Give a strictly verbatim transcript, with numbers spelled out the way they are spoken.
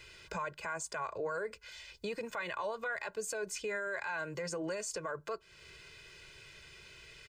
podcast dot org. You can find all of our episodes here. Um, there's a list of our book